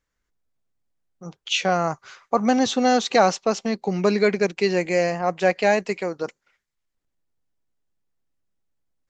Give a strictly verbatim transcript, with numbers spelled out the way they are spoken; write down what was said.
अच्छा। और मैंने सुना है उसके आसपास में कुंभलगढ़ करके जगह है, आप जाके आए थे क्या उधर?